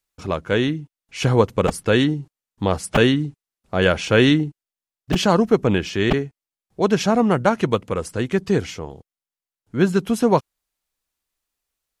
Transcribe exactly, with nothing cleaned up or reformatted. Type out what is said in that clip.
اخلاقۍ، شهوت پرستۍ، ماستۍ، عیاشۍ، د شاروپې په نشې او د شرم نه ډاکې بدپرستۍ کې تیر شو. وز د تو څه وخت